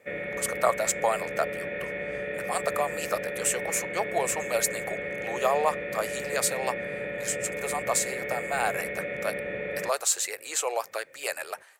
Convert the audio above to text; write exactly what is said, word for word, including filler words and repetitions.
Koska tää on tää Spinal Tap-juttu. Että antakaa mitat, että jos joku, joku on sun mielestä niinku lujalla tai hiljaisella, niin sun pitäisi antaa siihen jotain määreitä. Tai että laita se siihen isolla tai pienellä.